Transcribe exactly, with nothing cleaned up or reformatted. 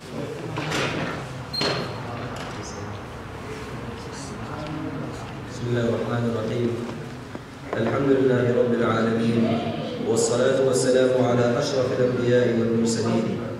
بسم الله الرحمن الرحيم. الحمد لله رب العالمين، والصلاة والسلام على أشرف الأنبياء والمرسلين